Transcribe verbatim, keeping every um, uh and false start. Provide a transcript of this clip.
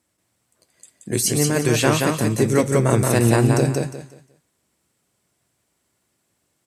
Le cinéma de genre est en développement en Finlande.